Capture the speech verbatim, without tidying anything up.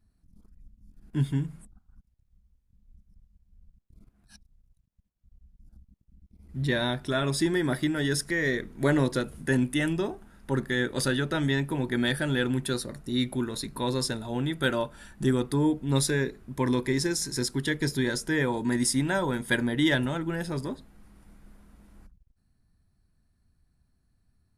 Ujú. Ya, claro, sí me imagino, y es que, bueno, o sea, te entiendo, porque, o sea, yo también como que me dejan leer muchos artículos y cosas en la uni, pero digo, tú, no sé, por lo que dices, se escucha que estudiaste o medicina o enfermería, ¿no? ¿Alguna de esas dos?